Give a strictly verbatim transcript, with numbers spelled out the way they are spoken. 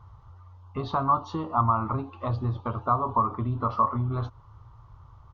Esa noche, Amalric es despertado por gritos horribles.